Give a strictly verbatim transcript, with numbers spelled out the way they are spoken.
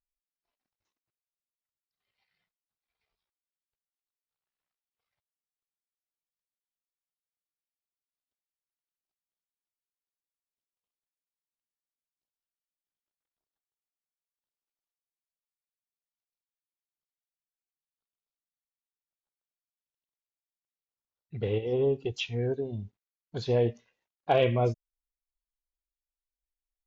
Ve, qué chévere. O sea, y además,